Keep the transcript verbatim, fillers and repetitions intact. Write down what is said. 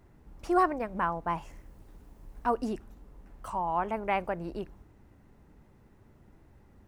พี่ว่ามันยังเบาไปเอาอีกขอแรงๆกว่านี้อีก